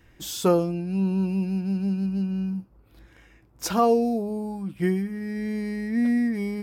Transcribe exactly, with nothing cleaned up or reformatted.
信秋雨。